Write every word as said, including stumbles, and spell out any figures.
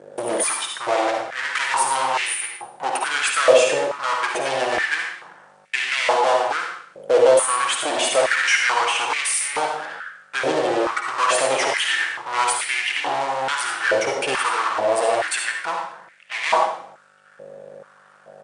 Aşkın muhabbetine yenildi. Elini aldandı. Ondan sonra işte işler karışmaya başladı. Aslında dediğim gibi Utku başlarda çok iyiydi. Üniversiteyle ilgili inanılmaz iyiydi. Yani çok keyif alıyorum o zaman geçirmekten. Ama